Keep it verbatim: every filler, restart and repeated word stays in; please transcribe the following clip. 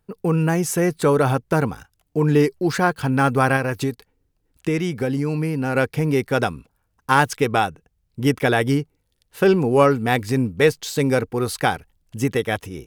उन्नाइस सय चौरहत्तरमा उनले उषा खन्नाद्वारा रचित तेरी गलियों में न रखेंगे कदम, आज के बाद गीतका लागि film world magazine best singer पुरस्कार जितेका थिए।